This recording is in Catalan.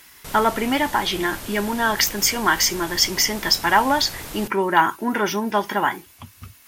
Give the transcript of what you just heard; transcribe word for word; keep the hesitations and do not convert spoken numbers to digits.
A la primera pàgina i amb una extensió màxima de cinc-centes paraules inclourà un resum del treball.